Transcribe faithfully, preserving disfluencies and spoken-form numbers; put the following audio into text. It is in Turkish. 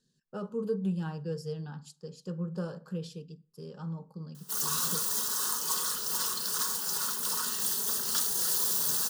Burada dünyaya gözlerini açtı. İşte burada kreşe gitti, anaokuluna gitti.